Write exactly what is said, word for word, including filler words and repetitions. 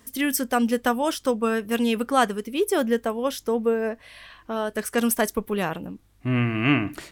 Регистрируются там для того, чтобы, вернее, выкладывают видео для того, чтобы, э, так скажем, стать популярным. Mm-hmm.